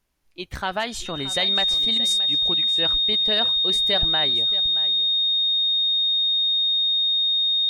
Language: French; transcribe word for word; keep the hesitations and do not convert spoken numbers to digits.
Il travaille sur les IMAX-Films du producteur Peter Ostermayr.